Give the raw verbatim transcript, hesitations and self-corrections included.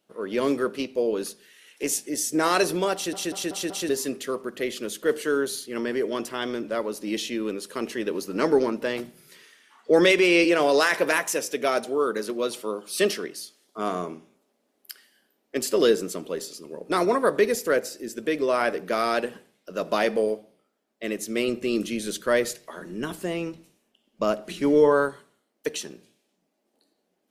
or younger people is it's it's not as much it's, it's, it's, it's this interpretation of scriptures. You know, maybe at one time that was the issue in this country, that was the number one thing. Or maybe, you know, a lack of access to God's word, as it was for centuries, um, and still is in some places in the world. Now, one of our biggest threats is the big lie that God, the Bible, and its main theme, Jesus Christ, are nothing but pure fiction.